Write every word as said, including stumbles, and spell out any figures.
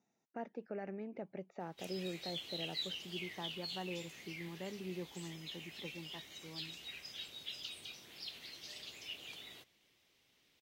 Particolarmente apprezzata risulta essere la possibilità di avvalersi di modelli di documento di presentazione.